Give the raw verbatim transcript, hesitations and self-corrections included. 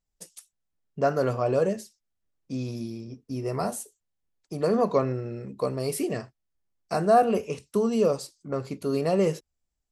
dando los valores y, y demás. Y lo mismo con, con medicina. Anda a darle estudios longitudinales